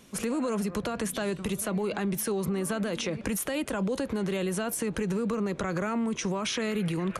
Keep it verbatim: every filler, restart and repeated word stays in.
После выборов депутаты ставят перед собой амбициозные задачи. Предстоит работать над реализацией предвыборной программы «Чувашия. Регион